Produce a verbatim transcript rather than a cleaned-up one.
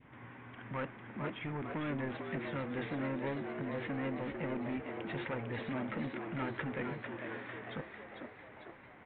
But what you would find is instead of this enabled and this enabled, it would be just like this, not, not configured. So